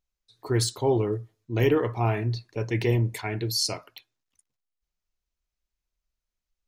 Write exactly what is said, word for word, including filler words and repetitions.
Chris Kohler later opined that the game kind of sucked.